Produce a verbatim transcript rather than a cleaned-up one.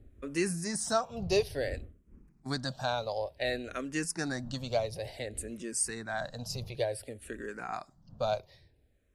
This is something different with the panel, and I'm just going to give you guys a hint and just say that and see if you guys can figure it out. But